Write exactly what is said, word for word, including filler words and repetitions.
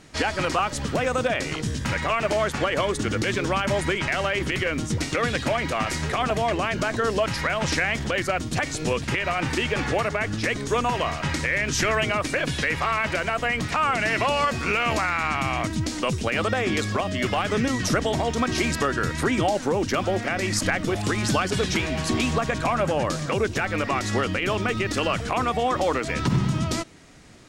Jack in the Box Play of the Day. The Carnivores play host to division rivals, the L A Vegans. During the coin toss, Carnivore linebacker Latrell Shank lays a textbook hit on vegan quarterback Jake Brunola, ensuring a fifty-five to nothing Carnivore blowout. The Play of the Day is brought to you by the new Triple Ultimate Cheeseburger. Three All-Pro Jumbo Patties stacked with three slices of cheese. Eat like a carnivore. Go to Jack in the Box where they don't make it till a carnivore orders it.